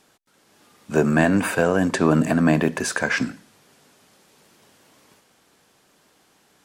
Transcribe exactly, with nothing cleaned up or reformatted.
The men fell into an animated discussion.